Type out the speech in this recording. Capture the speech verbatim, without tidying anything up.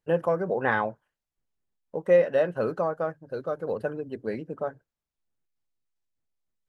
Nên coi cái bộ nào. Ok, để em thử coi coi thử coi cái bộ Thanh Linh Diệp Vĩ thử coi.